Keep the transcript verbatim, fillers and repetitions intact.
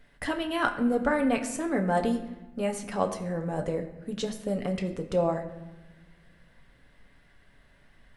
"Coming out in the barn next summer, Muddy," Nancy called to her mother, who just then entered the door.